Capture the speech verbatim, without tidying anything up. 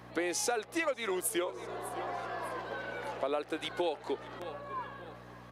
Pensa al tiro di Luzio, palla alta di poco.